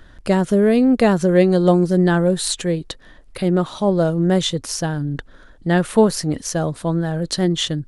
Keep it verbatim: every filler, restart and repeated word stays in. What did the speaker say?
Gathering, gathering along the narrow street came a hollow, measured sound, now forcing itself on their attention.